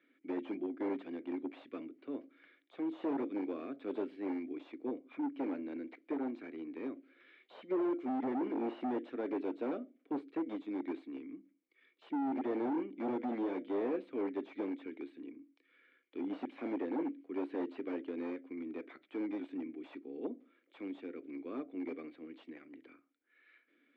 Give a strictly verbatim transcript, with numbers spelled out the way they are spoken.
매주 목요일 저녁 일곱 시 반부터 청취자 여러분과 저자 선생님 모시고 함께 만나는 특별한 자리인데요. 십일월 구일에는 의심의 철학의 저자 포스텍 이준우 교수님, 십육일에는 유럽인 이야기의 서울대 주경철 교수님, 또 이십삼일에는 고려사의 재발견의 국민대 박종기 교수님 모시고 청취자 여러분과 공개방송을 진행합니다.